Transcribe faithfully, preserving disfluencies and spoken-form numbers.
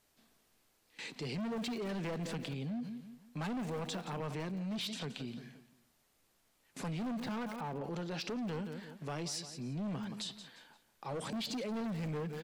Der Himmel und die Erde werden vergehen, meine Worte aber werden nicht vergehen. Von jenem Tag aber oder der Stunde weiß niemand, auch nicht die Engel im Himmel,